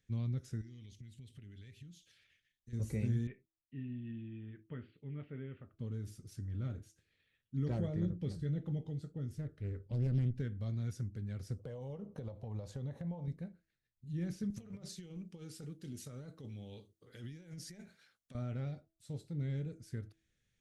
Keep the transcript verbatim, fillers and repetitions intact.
no han accedido a los mismos privilegios. Este, okay. Y pues una serie de factores similares. Lo claro, cual claro, pues claro. tiene como consecuencia que obviamente van a desempeñarse peor que la población hegemónica, y esa información puede ser utilizada como evidencia para sostener cierto